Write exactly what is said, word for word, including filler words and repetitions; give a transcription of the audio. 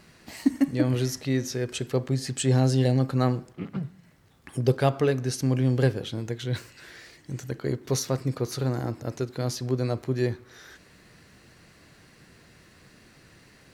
Já mám vždycky, co je překvapující, přichází ráno k nám do kaple, kde se modlíme brevež, ne? Takže je to takový posvatný kocrn a, a tetko asi bude na půdě